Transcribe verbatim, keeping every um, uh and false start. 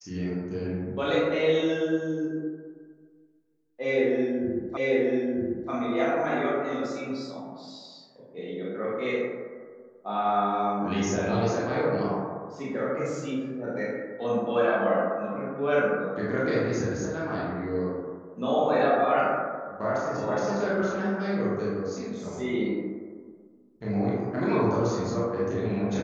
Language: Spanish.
Siguiente. ¿Cuál es el, el, el familiar mayor en Los Simpsons? Ok, yo creo que, Lisa, am, ¿no? Lisa es mayor, no. sí, creo que sí, fíjate. O, o era Bart, no recuerdo. Yo creo que es Lisa, Lisa es la mayor. Yo, No, era Bart. Bart, Simpson- Bart Simpson es el O personaje mayor de los Simpsons. sí, Es muy, a mí me gustan los Simpsons, eh, tienen muchas